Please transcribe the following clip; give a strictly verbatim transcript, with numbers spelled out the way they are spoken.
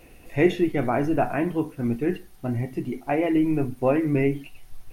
fälschlicherweise der Eindruck vermittelt, man hätte die eierlegende Wollmilchsau